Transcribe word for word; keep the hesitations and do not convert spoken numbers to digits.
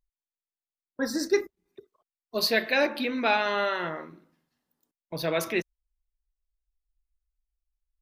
Pues es que, o sea, cada quien va, o sea, vas creciendo